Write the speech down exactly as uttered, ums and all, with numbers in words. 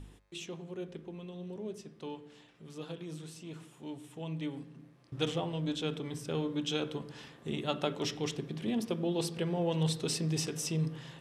Якщо говорити по минулому році, то взагалі з усіх фондів державного бюджету, місцевого бюджету, а також кошти підприємства було спрямовано сто сімдесят сім